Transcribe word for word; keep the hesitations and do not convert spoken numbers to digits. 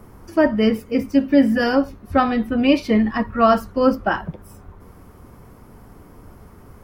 For this is to preserve from information across postbacks.